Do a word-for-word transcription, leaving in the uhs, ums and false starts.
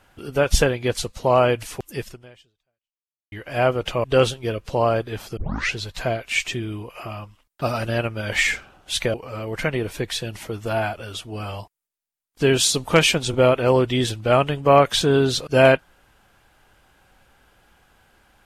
that setting gets applied for if the mesh is attached. Your avatar doesn't get applied if the mesh is attached to um, uh, an Animesh sketch. Uh, we're trying to get a fix in for that as well. There's some questions about L O Ds and bounding boxes. That